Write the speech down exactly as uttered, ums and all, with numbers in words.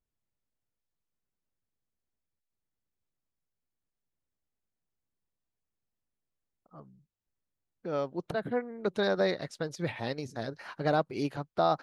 अब अ, उत्तराखंड उतना ज्यादा एक्सपेंसिव है नहीं शायद। अगर आप एक हफ्ता